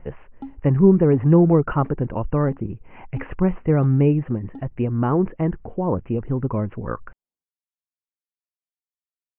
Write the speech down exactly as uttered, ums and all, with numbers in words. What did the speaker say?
than whom there is no more competent authority, expressed their amazement at the amount and quality of Hildegard's work.